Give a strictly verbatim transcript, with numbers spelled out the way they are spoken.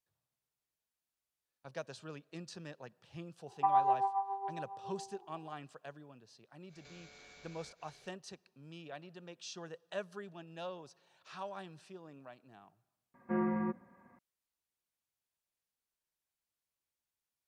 I've got this really intimate, like painful thing in my life. I'm going to post it online for everyone to see. I need to be the most authentic me. I need to make sure that everyone knows how I am feeling right now.